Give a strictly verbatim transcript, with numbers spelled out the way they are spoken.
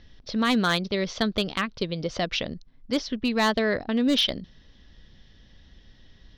To my mind, there is something active in deception. This would be rather an omission.